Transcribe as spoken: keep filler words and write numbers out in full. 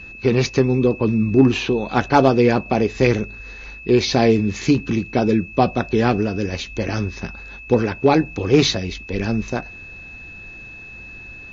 que en este mundo convulso acaba de aparecer esa encíclica del Papa que habla de la esperanza, por la cual, por esa esperanza,